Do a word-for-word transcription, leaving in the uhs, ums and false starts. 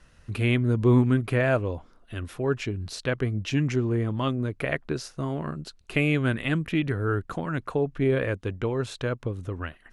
Came the booming cattle, and Fortune, stepping gingerly among the cactus thorns, came and emptied her cornucopia at the doorstep of the ranch.